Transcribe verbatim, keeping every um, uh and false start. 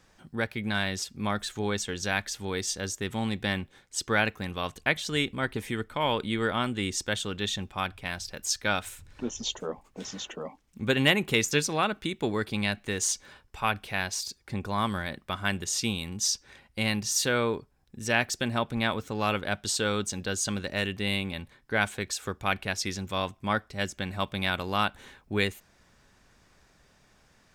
recognize Mark's voice or Zach's voice, as they've only been sporadically involved. Actually, Mark, if you recall, you were on the special edition podcast at Scuff. This is true. This is true. But in any case, there's a lot of people working at this podcast conglomerate behind the scenes. And so Zach's been helping out with a lot of episodes and does some of the editing and graphics for podcasts he's involved. Mark has been helping out a lot with